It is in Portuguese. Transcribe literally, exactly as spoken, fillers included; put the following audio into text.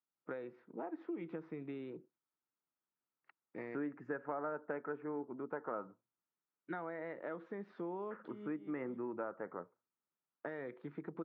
pra isso. Vários switches assim de. É... Switch que você fala teclas do, do teclado. Não, é, é o sensor que... O switch mesmo do, da tecla. É, que fica por